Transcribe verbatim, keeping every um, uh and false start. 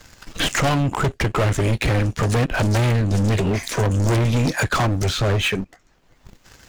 Strong cryptography can prevent a man in the middle from reading a conversation.